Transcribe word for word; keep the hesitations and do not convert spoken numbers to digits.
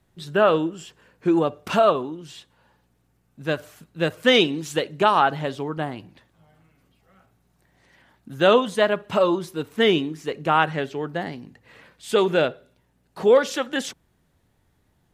those who oppose the, the things that God has ordained. Those that oppose the things that God has ordained. So the course of this